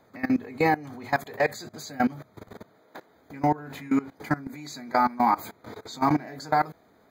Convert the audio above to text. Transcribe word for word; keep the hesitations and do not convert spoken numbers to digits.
And again, we have to exit the sim in order to turn VSync on and off. So I'm going to exit out of